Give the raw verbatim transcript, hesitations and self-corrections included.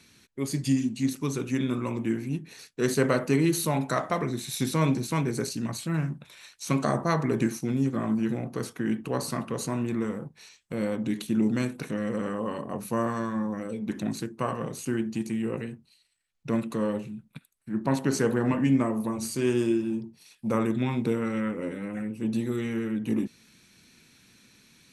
et aussi di- disposent d'une longue de vie. Et ces batteries sont capables, ce ce sont, ce sont des estimations, hein, sont capables de fournir environ presque trois cents, trois cent mille euh, euh, de kilomètres euh, avant euh, de commencer par euh, se détériorer. Donc, euh, je pense que c'est vraiment une avancée dans le monde, euh, je dirais, de